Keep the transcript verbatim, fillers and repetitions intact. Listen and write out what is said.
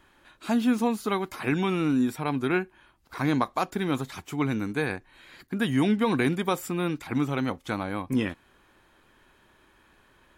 한신 선수들하고 닮은 이 사람들을 강에 막 빠뜨리면서 자축을 했는데 근데 유용병 랜디 바스는 닮은 사람이 없잖아요. 예.